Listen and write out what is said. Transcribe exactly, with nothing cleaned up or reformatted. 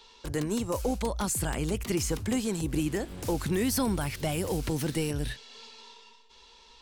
De nieuwe Opel Astra elektrische plug-in hybride, ook nu zondag bij je Opel-verdeler.